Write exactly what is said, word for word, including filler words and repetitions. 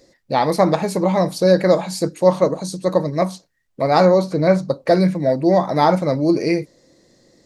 يعني مثلا بحس براحة نفسية كده، بحس بفخر، بحس بثقة في النفس، وأنا قاعد وسط ناس بتكلم في موضوع أنا عارف أنا بقول إيه.